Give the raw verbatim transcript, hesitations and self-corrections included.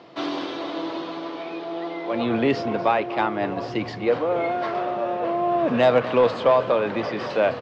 When you listen, the bike come and six gear, never close throttle. This is uh,